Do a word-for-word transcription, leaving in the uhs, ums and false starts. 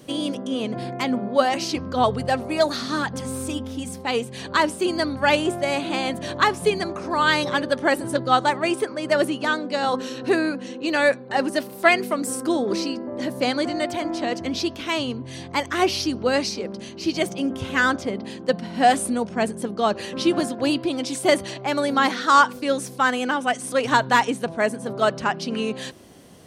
lean in and worship God with a real heart to seek his face. I've seen them raise their hands. I've seen them crying under the presence of God. Like recently there was a young girl who, you know, it was a friend from school. She, her family didn't attend church, and she came, and as she worshiped, she just encountered the personal presence of God. She was weeping and she says, Emily, my heart feels funny. And I was like, sweetheart, that is the presence of God touching you.